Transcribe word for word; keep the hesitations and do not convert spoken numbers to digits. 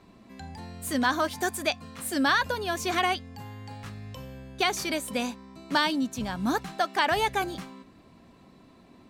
スマホ一つでスマートにお支払い。キャッシュレスで毎日がもっと軽やかに。